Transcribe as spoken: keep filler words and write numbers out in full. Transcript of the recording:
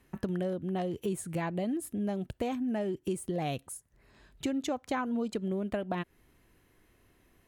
ទំនើបនៅ East Gardens និងផ្ទះនៅ East Lakes ជនជាប់ចោទមួយចំនួនត្រូវបាន